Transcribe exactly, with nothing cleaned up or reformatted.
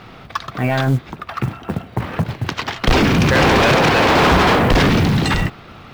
I got him.